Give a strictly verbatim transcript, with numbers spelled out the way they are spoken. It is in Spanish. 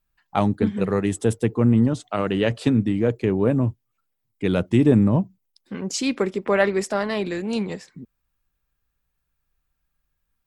aunque el terrorista esté con niños, habría quien diga que bueno, que la tiren, ¿no? Sí, porque por algo estaban ahí los niños.